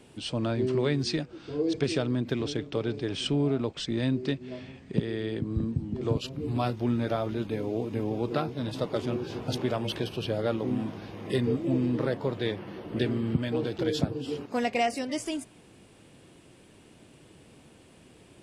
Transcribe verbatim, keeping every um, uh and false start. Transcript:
Zona de influencia, especialmente los sectores del sur, el occidente, eh, los más vulnerables de, de Bogotá. En esta ocasión aspiramos que esto se haga lo, en un récord de, de menos de tres años. Con la creación de este